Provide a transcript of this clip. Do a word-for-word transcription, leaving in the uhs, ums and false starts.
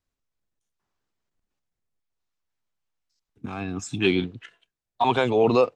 Aynen sıcak girdi. Ama kanka orada